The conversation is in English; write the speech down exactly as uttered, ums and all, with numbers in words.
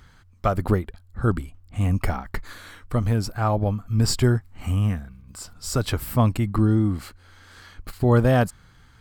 by the great Herbie Hancock from his album Mister Hands. Such a funky groove. Before that,